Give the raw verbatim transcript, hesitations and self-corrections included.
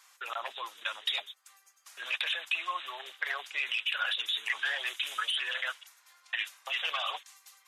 ciudadano colombiano piensa. En este sentido, yo creo que mientras el señor Benedetti no sea condenado,